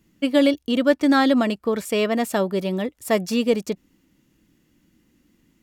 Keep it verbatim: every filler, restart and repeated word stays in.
മുറികളിൽ ഇരുപത്തിനാല് മണിക്കൂർ സേവന സൗകര്യങ്ങൾ സജ്ജീകരിച്ചിട്ടുണ്ട്